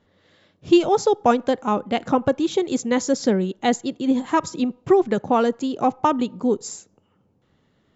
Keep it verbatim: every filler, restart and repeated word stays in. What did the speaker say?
he also pointed out that competition is necessary as it it helps improve the quality of public goods